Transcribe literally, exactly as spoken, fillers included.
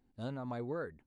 None on my word.